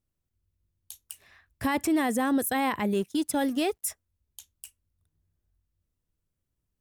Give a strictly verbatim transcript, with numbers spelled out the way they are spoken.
Ka tuna za mu tsaya a Lekki Toll Gate?